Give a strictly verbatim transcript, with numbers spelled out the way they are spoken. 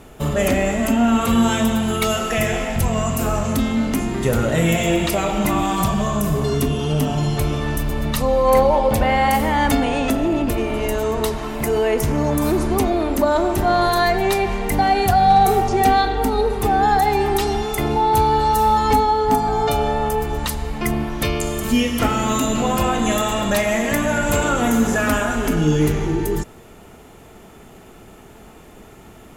Bé anh mưa kém khó khăn, chờ em khắp ngõ đường. Cô bé mỹ miều cười rung rung bờ vai, tay ôm trắng vành môi. Chiếc tàu mõ nhỏ bé anh ra người